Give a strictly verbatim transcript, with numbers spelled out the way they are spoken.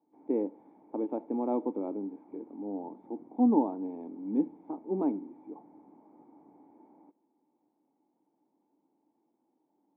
で食べさせてもらうことがあるんですけれども、そこのはねめっさうまいんですよ。